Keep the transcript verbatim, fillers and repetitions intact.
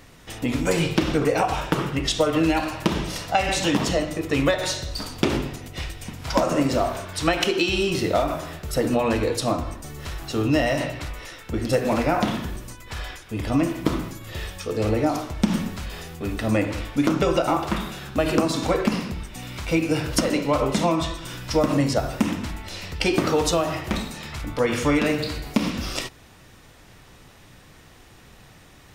You can really build it up and explode in and out. Aim to do ten, fifteen reps. Drive the knees up. To make it easier, take one leg at a time. So from there, we can take one leg out. We can come in, drop the other leg out. We can come in. We can build that up, make it nice and quick. Keep the technique right at all times. Drive the knees up. Keep the core tight and breathe freely.